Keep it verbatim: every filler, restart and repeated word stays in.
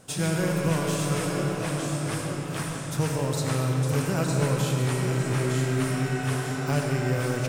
شهر باشی تو واسم تو دست باشی هر یک